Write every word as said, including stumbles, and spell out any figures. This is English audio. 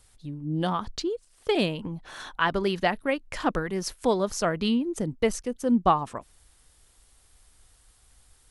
You naughty thing. I believe that great cupboard is full of sardines and biscuits and Bovril.